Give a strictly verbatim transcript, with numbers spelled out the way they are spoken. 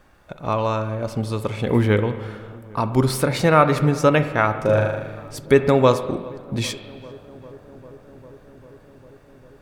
ale já jsem se to strašně užil a budu strašně rád, když mi zanecháte zpětnou vazbu, když